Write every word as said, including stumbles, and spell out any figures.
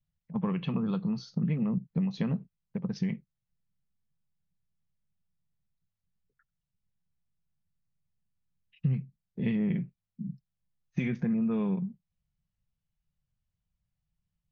Aprovechamos y la conoces también, ¿no? ¿Te emociona? ¿Te parece bien? Mm. Eh, ¿Sigues teniendo